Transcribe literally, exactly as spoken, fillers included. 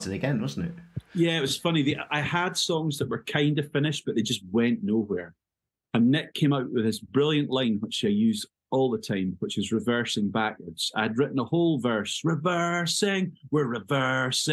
again, wasn't it? Yeah, it was funny. The, I had songs that were kind of finished, but they just went nowhere. And Nick came out with this brilliant line, which I use all the time, which is reversing backwards. I'd written a whole verse, reversing, we're reversing.